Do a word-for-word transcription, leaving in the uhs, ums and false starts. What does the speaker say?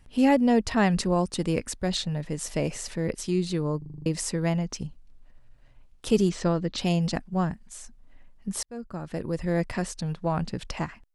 He had no time to alter the expression of his face for its usual grave serenity. Kitty saw the change at once, and spoke of it with her accustomed want of tact.